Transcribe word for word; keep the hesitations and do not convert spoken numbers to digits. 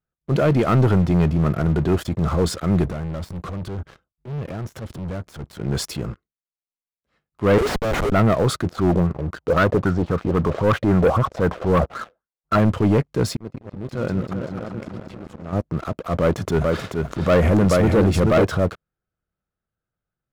und all die anderen Dinge, die man einem bedürftigen Haus angedeihen lassen konnte, ohne ernsthaft in Werkzeug zu investieren. Grace war schon lange ausgezogen und bereitete sich auf ihre bevorstehende Hochzeit vor, ein Projekt, das sie mit ihrer Mutter in öffentlichen Telefonaten abarbeitete, wobei Helens mütterlicher Beitrag